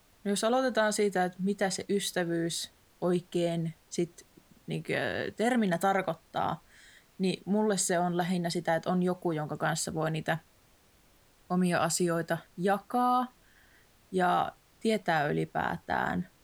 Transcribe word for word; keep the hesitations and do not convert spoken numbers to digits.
No jos aloitetaan siitä, että mitä se ystävyys oikein sit, niin kuin, terminä tarkoittaa, niin mulle se on lähinnä sitä, että on joku, jonka kanssa voi niitä omia asioita jakaa ja tietää ylipäätään,